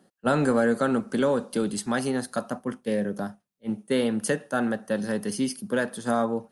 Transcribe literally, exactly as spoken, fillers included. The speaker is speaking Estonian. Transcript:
Langevarju kandnud piloot jõudis masinas katapulteeruda, ent T M Z andmetel sai ta siiski põletushaavu